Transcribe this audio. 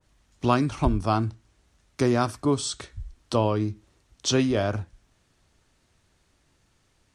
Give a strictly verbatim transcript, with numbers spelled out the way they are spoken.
Blaen Rhonddan, Gaeafgwsg, doi, Dreier,